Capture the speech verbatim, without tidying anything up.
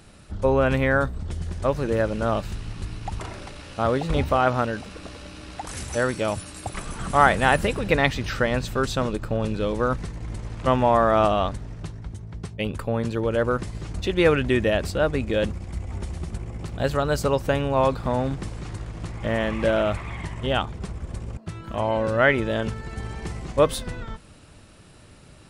pull in here. Hopefully they have enough. Uh, we just need five hundred. There we go. Alright, now I think we can actually transfer some of the coins over from our uh, bank coins or whatever. Should be able to do that, so that'll be good. Let's run this little thing log home. And, uh, yeah. Alrighty then. Whoops.